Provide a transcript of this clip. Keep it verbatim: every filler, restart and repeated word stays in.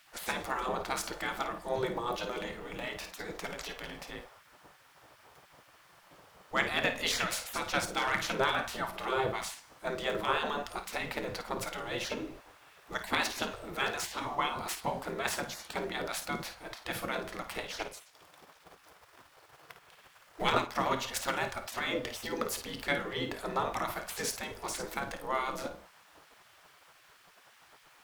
Same parameters together only marginally relate to intelligibility. When added issues such as directionality of drivers and the environment are taken into consideration, the question then is how well a spoken message can be understood at different locations. One approach is to let a trained human speaker read a number of existing or synthetic words